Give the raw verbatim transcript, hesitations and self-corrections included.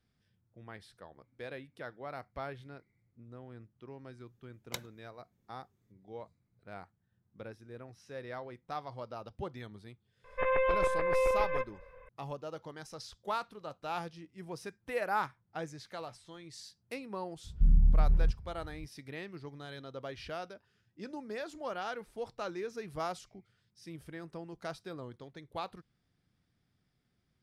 com mais calma. Pera aí que agora a página não entrou, mas eu tô entrando nela agora. Brasileirão Série A, oitava rodada. Podemos, hein? Olha só, no sábado a rodada começa às quatro da tarde e você terá as escalações em mãos para Atlético Paranaense e Grêmio, jogo na Arena da Baixada. E no mesmo horário, Fortaleza e Vasco se enfrentam no Castelão. Então tem quatro